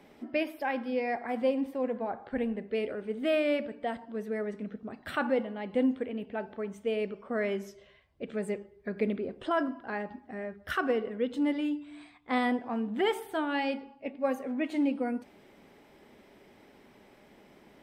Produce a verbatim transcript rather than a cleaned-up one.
Best idea, I then thought about putting the bed over there, but that was where I was going to put my cupboard, and I didn't put any plug points there because it was a, a, going to be a plug a, a cupboard originally. And on this side, it was originally going to